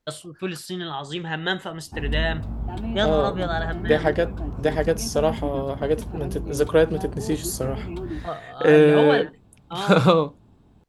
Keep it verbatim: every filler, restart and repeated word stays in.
فول الصين العظيم، همام في امستردام. يا نهار ابيض على همام. دي حاجات دي حاجات الصراحه، حاجات ما تت... ذكريات ما تتنسيش الصراحه. اه اللي هو اه